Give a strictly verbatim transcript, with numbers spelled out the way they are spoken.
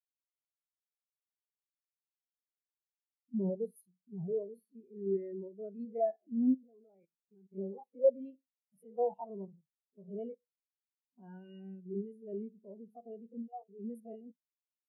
ما هو بصي ما هو بصي الموضوع دي ده مين لو نوعين، لو رحتي بدري بس الجو حر برضه واخدة بالك، آه بالنسبة إن انتي تقعدي الفترة دي كلها وبالنسبة إن انتي